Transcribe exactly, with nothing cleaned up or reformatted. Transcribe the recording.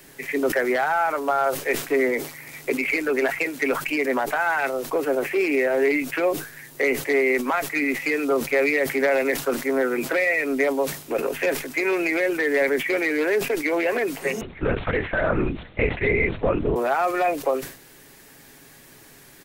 diciendo que había armas, este, diciendo que la gente los quiere matar, cosas así, ha dicho, este, Macri diciendo que había que tirar a Néstor Kirchner del tren, digamos, bueno, o sea, se tiene un nivel de, de agresión y violencia que obviamente lo expresan, este, cuando hablan, cuando